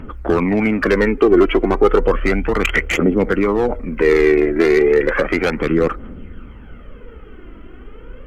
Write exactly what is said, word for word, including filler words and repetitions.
con un incremento del ocho coma cuatro por ciento respecto al mismo periodo del de, de ejercicio anterior.